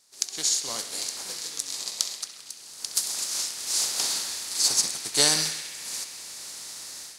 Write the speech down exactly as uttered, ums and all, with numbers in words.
just slightly. Setting up again.